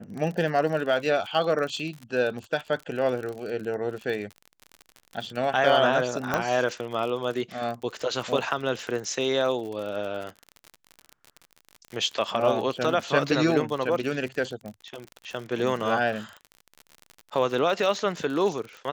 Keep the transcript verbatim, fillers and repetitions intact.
ممكن المعلومة اللي بعديها، حجر رشيد آه، مفتاح فك اللغة الهيرو- الهيروغليفية، عشان هو احتوى ايوه انا على نفس عارف النص. عارف المعلومة دي. اه واكتشفوا و- الحملة الفرنسية ومش اه تخرجوا، طلع شام... في وقت نابليون شامبليون بونابرت. شامبليون اللي اكتشفه شامب... شامبليون اه. العالم. هو دلوقتي اصلا في اللوفر في